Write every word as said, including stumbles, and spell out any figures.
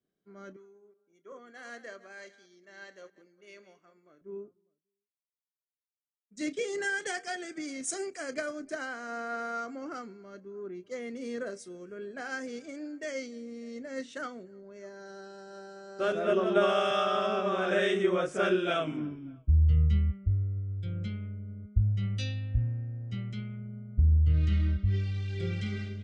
Muhammadu, idona da bakina da kunne Muhammadu. Jikina da kalbi sun kagauta Muhammadu, rike ni Rasulullahi indai na shan wuya. Sallallahu alaihi wasallam.